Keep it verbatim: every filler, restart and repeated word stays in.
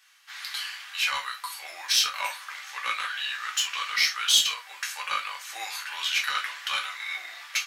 Ich habe große Achtung vor deiner Liebe zu deiner Schwester und vor deiner Furchtlosigkeit und deinem Mut.